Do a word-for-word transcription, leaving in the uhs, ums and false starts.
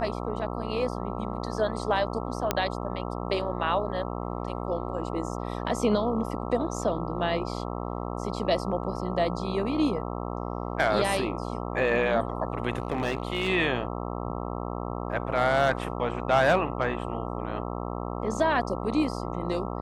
país que eu já conheço, vivi muitos anos lá, eu tô com saudade também, que bem ou mal, né? Não tem como, às vezes. Assim, não, não fico pensando, mas se tivesse uma oportunidade de ir, eu iria. É, e assim, aí, tipo, é, aproveita também que é pra, tipo, ajudar ela num país novo, né? Exato, é por isso, entendeu?